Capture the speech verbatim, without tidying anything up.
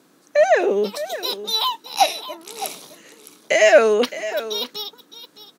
Ew. Ew. Ew. Ew.